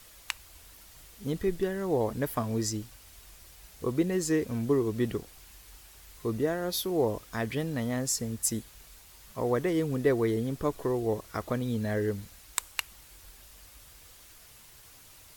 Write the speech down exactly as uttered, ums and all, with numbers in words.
Nipa biara wo ne fanwozi. Obi neze mburu obi do. Obiara so wo adwen na yansenti. Owode yehu de wo ye nyimpa koro wo akwane nyinarem.